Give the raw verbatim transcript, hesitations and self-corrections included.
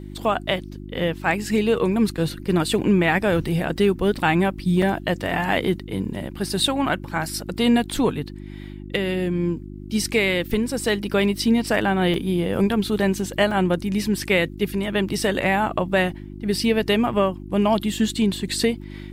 Jeg tror, at øh, faktisk hele ungdomsgenerationen mærker jo det her, og det er jo både drenge og piger, at der er et, en øh, præstation og et pres, og det er naturligt. Øh, de skal finde sig selv, de går ind i teenagealderen og i øh, ungdomsuddannelsesalderen, hvor de ligesom skal definere, hvem de selv er, og hvad det vil sige at være dem, og hvor, hvornår de synes, de er en succes.